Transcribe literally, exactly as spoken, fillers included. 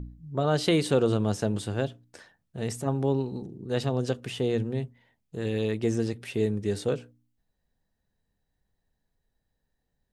Bana şey sor o zaman sen bu sefer. E, İstanbul yaşanılacak bir şehir mi? E, gezilecek bir şehir mi diye sor.